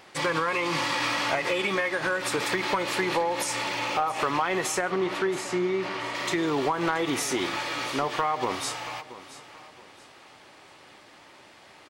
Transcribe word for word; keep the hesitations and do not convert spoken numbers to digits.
It's been running at eighty megahertz with three point three volts uh, from minus seventy-three C to one ninety C. No problems.